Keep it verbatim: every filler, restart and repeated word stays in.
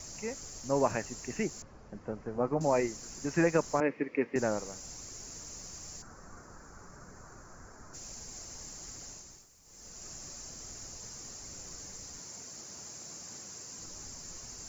que no vas a decir que sí. Entonces va como ahí. Yo sería capaz de decir que sí, la verdad.